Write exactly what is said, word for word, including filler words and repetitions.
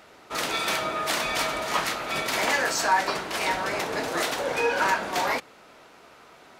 They had a siding cannery in Midland.